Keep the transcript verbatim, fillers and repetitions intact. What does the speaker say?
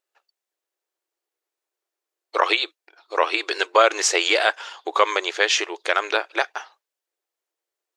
رهيب رهيب ان بايرن سيئه وكمباني فاشل والكلام ده. لا